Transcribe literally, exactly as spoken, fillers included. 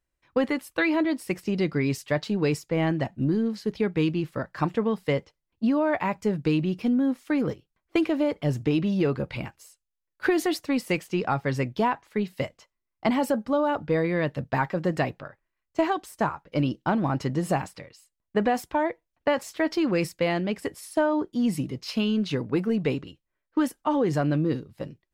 With its three hundred sixty degree stretchy waistband that moves with your baby for a comfortable fit, your active baby can move freely. Think of it as baby yoga pants. Cruisers three sixty offers a gap-free fit and has a blowout barrier at the back of the diaper to help stop any unwanted disasters. The best part? That stretchy waistband makes it so easy to change your wiggly baby, who is always on the move and